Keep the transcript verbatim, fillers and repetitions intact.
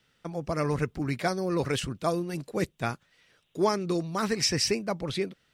para los republicanos los resultados de una encuesta cuando más del sesenta por ciento